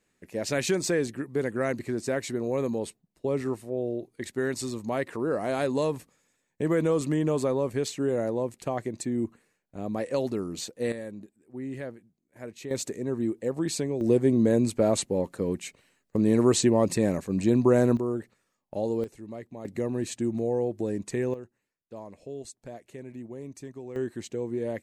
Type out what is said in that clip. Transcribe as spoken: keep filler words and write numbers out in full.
a cast. And I shouldn't say it's been a grind because it's actually been one of the most pleasurable experiences of my career. I, I love, anybody knows me knows I love history, and I love talking to uh, my elders. And we have had a chance to interview every single living men's basketball coach from the University of Montana, from Jim Brandenburg all the way through Mike Montgomery, Stu Morrill, Blaine Taylor, Don Holst, Pat Kennedy, Wayne Tinkle, Larry Krastowiak,